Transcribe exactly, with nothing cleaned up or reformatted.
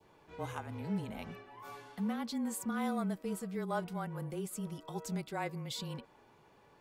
will have a new meaning. Imagine the smile on the face of your loved one when they see the ultimate driving machine